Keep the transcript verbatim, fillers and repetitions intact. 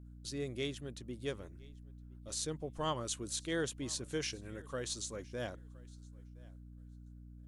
the engagement to be given. A simple promise would scarce be sufficient in a crisis like that.